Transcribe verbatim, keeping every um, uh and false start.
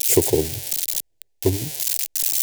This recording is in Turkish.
Çok oldu. Hı hı.